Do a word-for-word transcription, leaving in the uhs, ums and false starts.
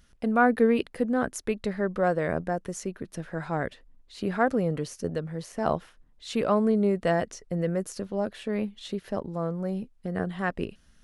And Marguerite could not speak to her brother about the secrets of her heart. She hardly understood them herself. She only knew that, in the midst of luxury, she felt lonely and unhappy.